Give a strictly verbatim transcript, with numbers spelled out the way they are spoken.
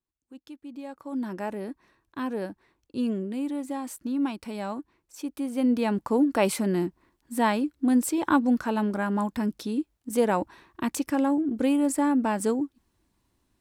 विकिपीडियाखौ नागारो आरो इं नैरोजा स्नि मायथाइयाव सिटिजेनडियामखौ गायसनो, जाय मोनसे आबुं खालामग्रा मावथांखि जेराव आथिखालाव ब्रैरोजा बाजौ